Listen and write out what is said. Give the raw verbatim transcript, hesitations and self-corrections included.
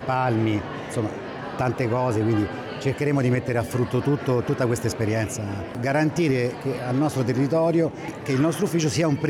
palmi, insomma tante cose, quindi cercheremo di mettere a frutto tutto, tutta questa esperienza, garantire che al nostro territorio che il nostro ufficio sia un